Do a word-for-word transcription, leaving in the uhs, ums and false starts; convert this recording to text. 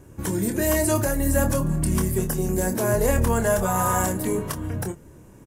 Kuli bezo kaniza pokuti fetinga kale pona bantu.